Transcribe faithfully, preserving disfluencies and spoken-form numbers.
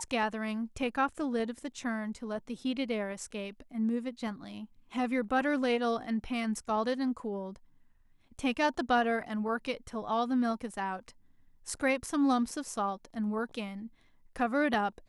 gathering, take off the lid of the churn to let the heated air escape and move it gently. Have your butter ladle and pan scalded and cooled. Take out the butter and work it till all the milk is out. Scrape some lumps of salt and work in, cover it up,